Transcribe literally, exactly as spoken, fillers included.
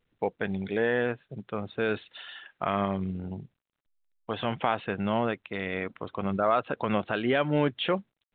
pop en inglés. Entonces, um, pues son fases, ¿no? De que, pues cuando andaba, cuando salía mucho,